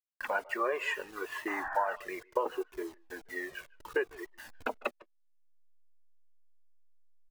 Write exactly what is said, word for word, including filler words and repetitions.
Graduation received widely positive reviews from critics.